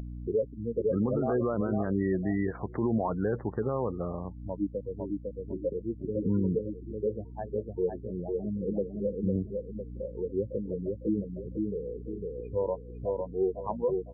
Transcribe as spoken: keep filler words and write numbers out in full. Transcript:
الموديل ده يبقى يعني بيحطوا له معادلات وكده ولا ما بيتابعوش ما بيتابعوش كذا حاجه حاجه يعني وليكن وليكن اشاره اشاره حمراء